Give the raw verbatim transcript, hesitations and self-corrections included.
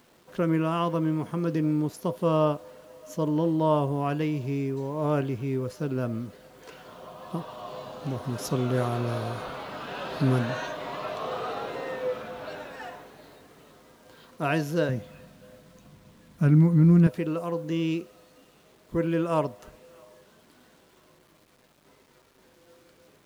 أكرم الأعظم محمد المصطفى صلى الله عليه وآله وسلم. اللهم صل على محمد. أعزائي المؤمنون في الأرض كل الأرض،